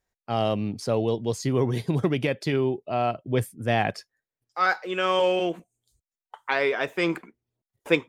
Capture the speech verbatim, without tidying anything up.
Um, so we'll we'll see where we where we get to uh, with that. Uh, you know, I I think I think